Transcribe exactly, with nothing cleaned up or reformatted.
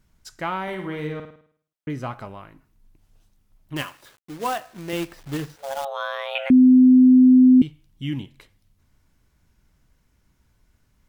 Skyrail Rizaka line. Now, what makes this little line unique?